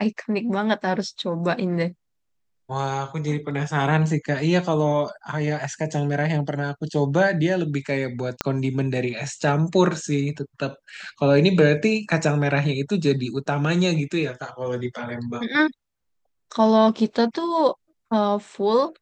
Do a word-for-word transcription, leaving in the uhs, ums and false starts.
ikonik banget, harus cobain deh. Wah, aku jadi penasaran sih Kak. Iya kalau kayak es kacang merah yang pernah aku coba, dia lebih kayak buat kondimen dari es campur sih tetap. Kalau ini berarti kacang merahnya itu jadi utamanya gitu ya Kak kalau di Palembang. Mm-mm. Kalau kita tuh uh, full